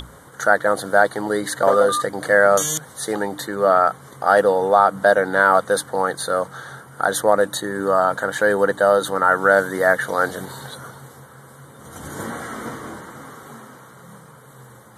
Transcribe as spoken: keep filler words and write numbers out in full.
track down some vacuum leaks, got all those taken care of, seeming to uh, idle a lot better now at this point. So I just wanted to uh, kind of show you what it does when I rev the actual engine.